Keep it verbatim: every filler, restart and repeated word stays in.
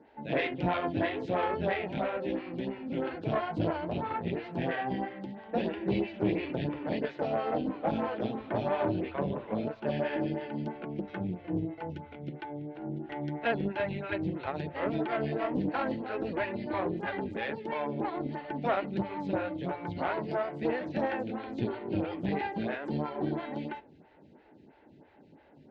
They calculated they hadn't been through top of his head. Then these three men made a story about how the God was dead. Then they let him lie for a very long time till the rain falls and they fall. But little Sir John sprang off his head and soon amazed them all.